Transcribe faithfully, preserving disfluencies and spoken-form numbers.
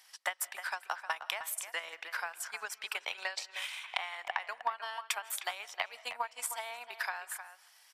That's because of my guest today, because he will speak in English and I don't want to translate everything what he's saying because